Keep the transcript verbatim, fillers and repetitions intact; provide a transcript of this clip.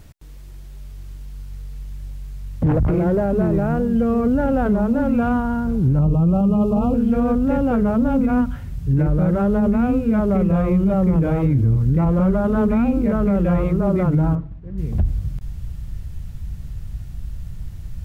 La la la la lo la la la la la la la la la la lo la la la la la la la la la la la la la la la la la la la la la la la.